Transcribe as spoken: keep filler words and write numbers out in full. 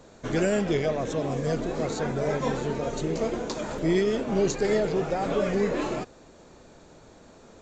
Grande relacionamento com a Assembleia Legislativa e nos tem ajudado muito.